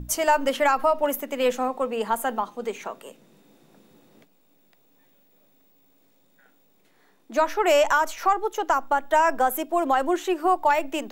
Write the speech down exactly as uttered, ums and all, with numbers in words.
ছিলাম দেশের আবহাওয়া পরিস্থিতি নিয়ে সহকর্মী হাসান মাহমুদের সঙ্গে। যশোরে আজ সর্বোচ্চ তাপমাত্রা গাজীপুর ময়মনসিংহ কয়েকদিন